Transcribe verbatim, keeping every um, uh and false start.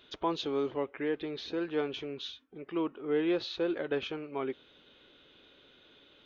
responsible for creating cell junctions include various cell adhesion molecules.